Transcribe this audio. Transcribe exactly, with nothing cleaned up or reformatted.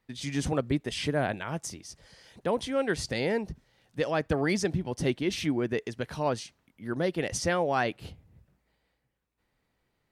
that you just want to beat the shit out of Nazis. Don't you understand that, like, the reason people take issue with it is because you're making it sound like